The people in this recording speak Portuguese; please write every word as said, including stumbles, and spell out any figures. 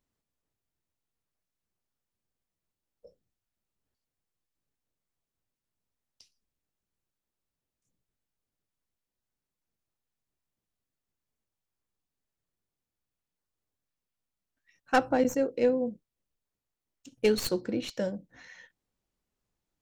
Rapaz, eu, eu, eu sou cristã,